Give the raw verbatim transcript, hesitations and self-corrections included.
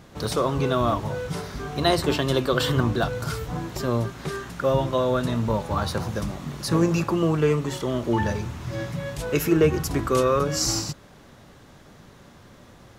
So, ang ginawa ko, inayos ko siya, nilagyan ko siya ng black. So, kawawang-kawawa na yung buhok ko as of the moment. So, hindi kumula yung gusto kong kulay. I feel like it's because